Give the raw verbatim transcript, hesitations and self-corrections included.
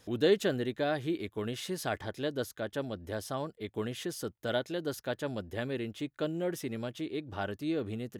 उदय चंद्रिका ही एकुणीसशें साठांतल्या दसकाच्या मध्यासावन एकुणीसशें सत्तरांतल्या दसकाच्या मध्यामेरेनची कन्नड सिनेमाची एक भारतीय अभिनेत्री.